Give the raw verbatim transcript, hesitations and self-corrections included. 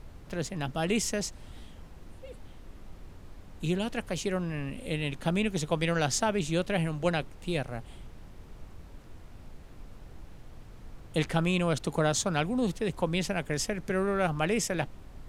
otras en las malezas, y las otras cayeron en, en el camino que se comieron las aves, y otras en buena tierra. El camino es tu corazón. Algunos de ustedes comienzan a crecer, pero luego las malezas, las